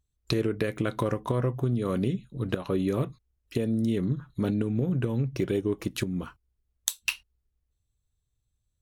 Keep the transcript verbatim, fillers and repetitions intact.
Tedo dek lakotokoto kunyo-ni odoko yot pien nyim manumu dong kirego ki cuma.